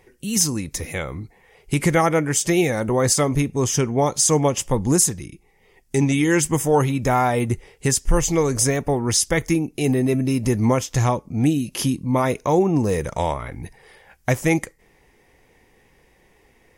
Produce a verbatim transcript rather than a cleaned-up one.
easily to him. He could not understand why some people should want so much publicity. In the years before he died, his personal example respecting anonymity did much to help me keep my own lid on. I think